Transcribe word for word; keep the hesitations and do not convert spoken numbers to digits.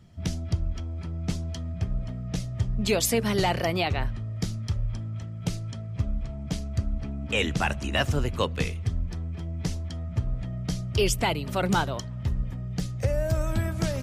Joseba Larrañaga. El partidazo de COPE. Estar informado.